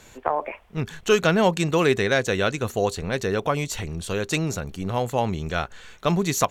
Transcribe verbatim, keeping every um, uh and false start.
多嘅。嗯，最近呢，我見到你哋呢就有呢個課程呢，就有關於情緒啊、精神健康方面噶。咁好似十